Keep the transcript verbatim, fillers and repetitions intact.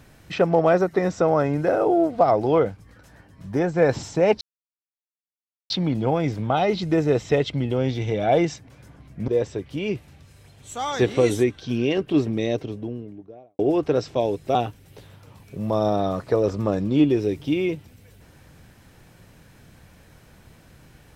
chamou mais atenção ainda é o valor. dezessete milhões, mais de dezessete milhões de reais dessa aqui. Só você isso? Fazer quinhentos metros de um lugar a outro, asfaltar uma, aquelas manilhas aqui.